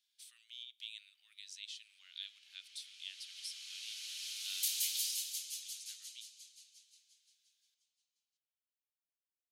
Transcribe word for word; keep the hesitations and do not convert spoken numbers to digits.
for me, being in an organization where I would have to answer to somebody, uh, I just, it was never me.